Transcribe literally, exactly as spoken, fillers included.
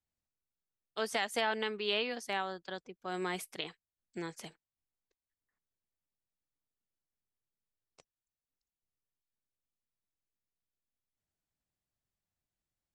O sea, sea un M B A o sea otro tipo de maestría. No sé.